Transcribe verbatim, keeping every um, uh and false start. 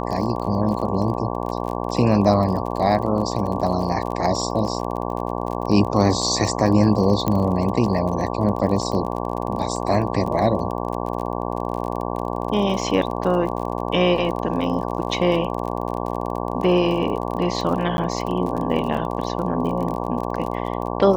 calle común y corriente, se inundaban los carros, se inundaban las casas, y pues se está viendo eso nuevamente, y la verdad es que me parece bastante raro. Es cierto, eh, también escuché de, de zonas así donde las personas viven como que todo